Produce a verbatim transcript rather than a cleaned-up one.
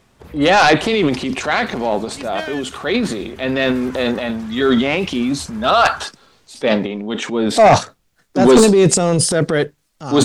Yeah, I can't even keep track of all the stuff. It was crazy. And then and, and your Yankees not spending, which was oh, that's was, going to be its own separate um, was